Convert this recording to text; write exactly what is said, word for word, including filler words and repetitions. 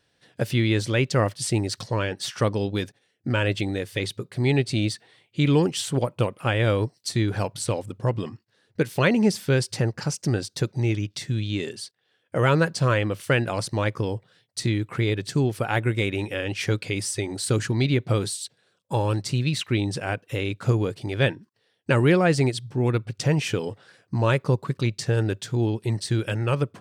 A few years later, after seeing his clients struggle with managing their Facebook communities, he launched SWOT dot io to help solve the problem. But finding his first ten customers took nearly two years. Around that time, a friend asked Michael to create a tool for aggregating and showcasing social media posts on T V screens at a co-working event. Now, realizing its broader potential, Michael quickly turned the tool into another